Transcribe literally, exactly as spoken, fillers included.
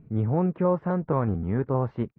日本共産党に入党し、